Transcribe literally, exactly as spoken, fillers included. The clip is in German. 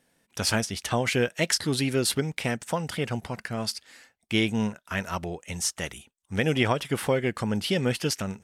Das heißt, ich tausche exklusive Swimcap von Triathlon Podcast gegen ein Abo in Steady. Und wenn du die heutige Folge kommentieren möchtest, dann